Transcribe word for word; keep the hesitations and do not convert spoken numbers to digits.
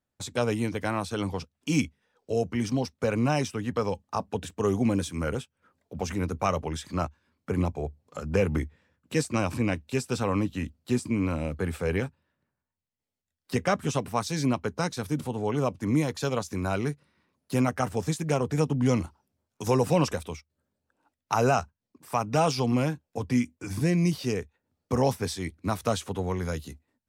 βασικά δεν γίνεται κανένας έλεγχος ή ο οπλισμός περνάει στο γήπεδο από τις προηγούμενες ημέρες, όπως γίνεται πάρα πολύ συχνά πριν από ντέρμπι και στην Αθήνα και στη Θεσσαλονίκη και στην uh, περιφέρεια, και κάποιος αποφασίζει να πετάξει αυτή τη φωτοβολίδα από τη μία εξέδρα στην άλλη και να καρφωθεί στην καροτίδα του Μπιώνα. Δολοφόνος κι αυτός. Αλλά φαντάζομαι ότι δεν είχε πρόθεση να φτάσει η φωτοβολίδα εκεί.